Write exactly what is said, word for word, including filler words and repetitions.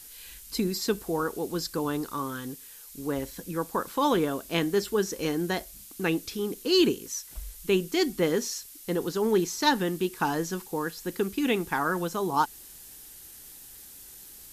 to support what was going on with your portfolio. And this was in the nineteen eighties. They did this, and it was only seven because, of course, the computing power was a lot